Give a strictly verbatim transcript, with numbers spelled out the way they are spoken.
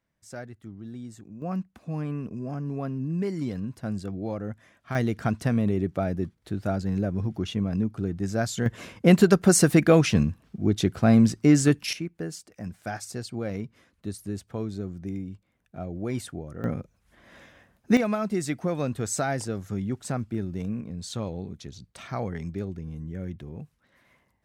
decided to release one point one one million tons of water, highly contaminated by the two thousand eleven Fukushima nuclear disaster, into the Pacific Ocean, which it claims is the cheapest and fastest way to dispose of the uh, wastewater. The amount is equivalent to the size of a Yuksan building in Seoul, which is a towering building in Yeouido.